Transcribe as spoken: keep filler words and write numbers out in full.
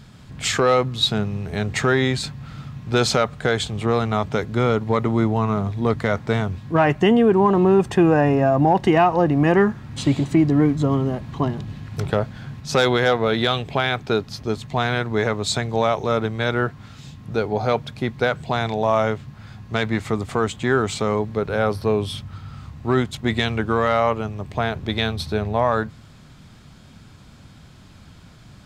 shrubs and, and trees, this application is really not that good. What do we want to look at then? Right, then you would want to move to a uh, multi-outlet emitter so you can feed the root zone of that plant. Okay. Say we have a young plant that's, that's planted, we have a single outlet emitter that will help to keep that plant alive maybe for the first year or so, but as those roots begin to grow out and the plant begins to enlarge,